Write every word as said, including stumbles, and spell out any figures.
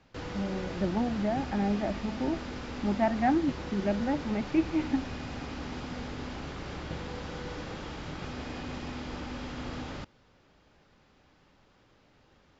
ذا بوك ده انا عايزه اشوفه مترجم ملبلب ماشي.